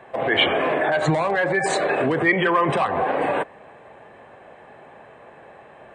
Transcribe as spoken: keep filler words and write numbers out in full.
As long as it's within your own tongue.